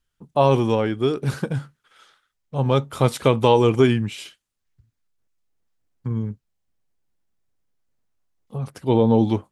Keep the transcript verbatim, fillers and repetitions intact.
Ağrı Dağı'ydı. Ama Kaçkar Dağları da iyiymiş. Hmm, artık olan oldu.